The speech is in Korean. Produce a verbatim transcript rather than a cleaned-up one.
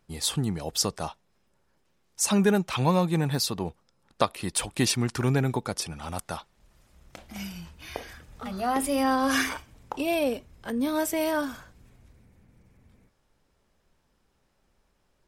예, 손님이 없었다. 상대는 당황하기는 했어도 딱히 적개심을 드러내는 것 같지는 않았다. 안녕하세요. 예, 안녕하세요.